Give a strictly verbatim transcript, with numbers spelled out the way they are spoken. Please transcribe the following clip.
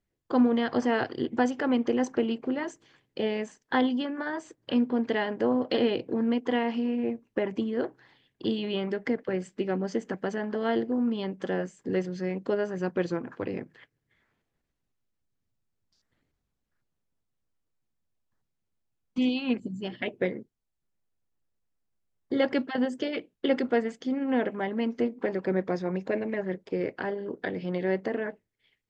como una, o sea, l- básicamente las películas es alguien más encontrando eh, un metraje perdido y viendo que pues digamos está pasando algo mientras le suceden cosas a esa persona, por ejemplo. Sí, sí, sí, hyper. Lo que pasa es que, lo que pasa es que normalmente, pues lo que me pasó a mí cuando me acerqué al, al género de terror,